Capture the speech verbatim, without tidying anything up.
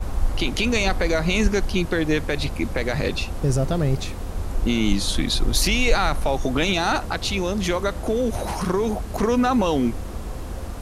Quem, quem ganhar pega a Rensga, quem perder pede, pega a Red. Exatamente. Isso, isso. Se a Falco ganhar, a Team One joga com o Cru na mão.